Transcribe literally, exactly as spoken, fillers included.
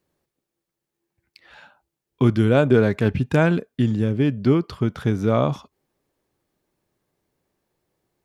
Au-delà de la capitale, il y avait d'autres trésors